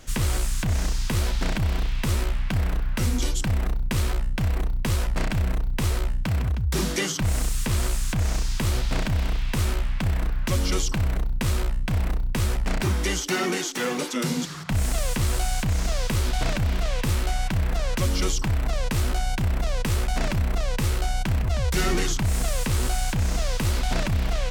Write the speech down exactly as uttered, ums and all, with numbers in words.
Scary skeletons. Touch us. Scary.